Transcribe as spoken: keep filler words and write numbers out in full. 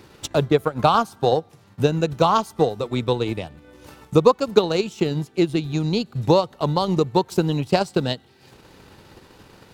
a different gospel than the gospel that we believe in. The book of Galatians is a unique book among the books in the New Testament